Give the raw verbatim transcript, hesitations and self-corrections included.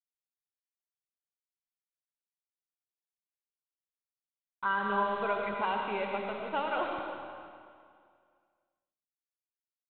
Ah, no, pero que es así, es bastante sabroso.